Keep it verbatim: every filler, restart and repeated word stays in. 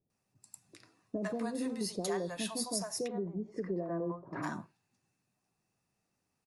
D'un point de vue musical, la chanson s'inspire des disques de la Motown.